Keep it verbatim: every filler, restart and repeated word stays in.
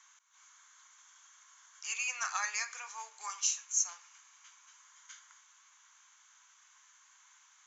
Ирина Аллегрова, угонщица.